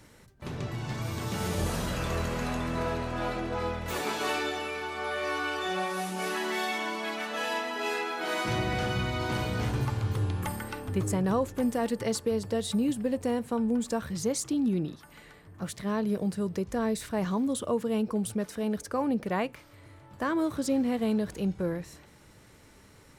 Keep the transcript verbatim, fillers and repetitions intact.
Dit zijn de hoofdpunten uit het S B S Dutch nieuwsbulletin van woensdag zestien juni. Australië onthult details vrijhandelsovereenkomst met Verenigd Koninkrijk. Tamil gezin herenigd in Perth.